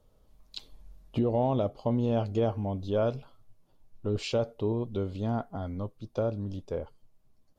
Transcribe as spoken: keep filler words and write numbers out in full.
Durant la Première Guerre mondiale, le château devient un hôpital militaire.